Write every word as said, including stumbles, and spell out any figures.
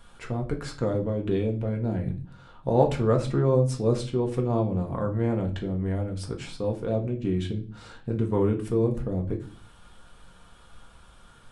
tropic sky by day and by night. All terrestrial and celestial phenomena are manna to a man of such self-abnegation and devoted philanthropic